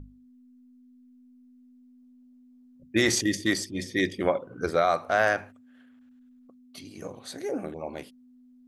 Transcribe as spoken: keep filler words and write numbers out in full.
Sì, sì, sì, sì, sì, ci vo esatto. Eh, Dio, sai che non gliel'ho mai